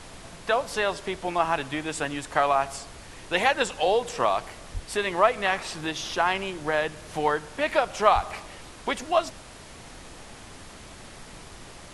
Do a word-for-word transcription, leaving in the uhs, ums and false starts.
Don't salespeople know how to do this on used car lots? They had this old truck sitting right next to this shiny red Ford pickup truck, which was